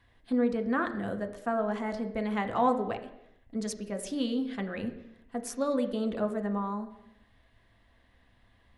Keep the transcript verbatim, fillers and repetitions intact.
Henry did not know that the fellow ahead had been ahead all the way, and just because he, Henry, had slowly gained over them all,